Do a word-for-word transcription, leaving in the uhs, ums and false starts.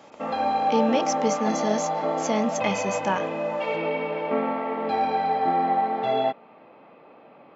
It makes businesses sense as a start.